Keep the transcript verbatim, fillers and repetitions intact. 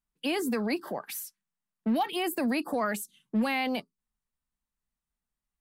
is the recourse? What is the recourse when